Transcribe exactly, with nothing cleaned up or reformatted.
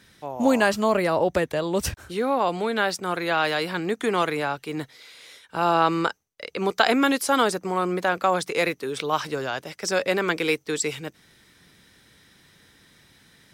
oh. muinaisnorjaa opetellut. Joo, muinaisnorjaa ja ihan nykynorjaakin. Um, mutta en mä nyt sanoisi, että mulla on mitään kauheasti erityislahjoja. Et ehkä se enemmänkin liittyy siihen, että